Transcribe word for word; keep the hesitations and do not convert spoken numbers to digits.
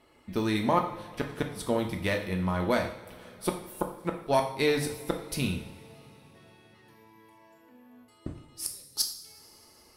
delete mod just because it's going to get in my way. So first block is thirteen.